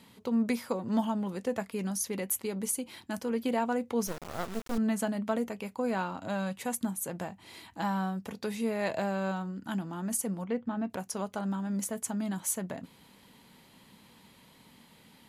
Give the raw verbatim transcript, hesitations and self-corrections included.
O tom bych mohla mluvit, je taky jedno svědectví, aby si na to lidi dávali pozor, aby to nezanedbali tak jako já, čas na sebe, protože ano, máme se modlit, máme pracovat, ale máme myslet sami na sebe.